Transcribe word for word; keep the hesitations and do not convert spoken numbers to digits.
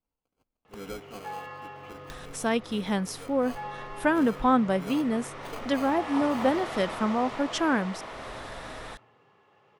Psyche, henceforth frowned upon by Venus, derived no benefit from all her charms.